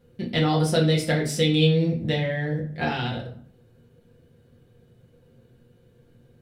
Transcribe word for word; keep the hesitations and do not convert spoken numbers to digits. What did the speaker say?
and all of a sudden they start singing their uh,